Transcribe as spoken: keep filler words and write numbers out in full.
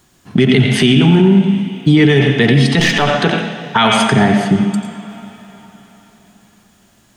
wird Empfehlungen ihrer Berichterstatter aufgreifen.